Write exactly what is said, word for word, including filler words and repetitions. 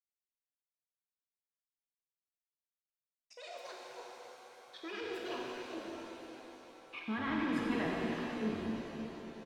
هو انا عندي مشكله.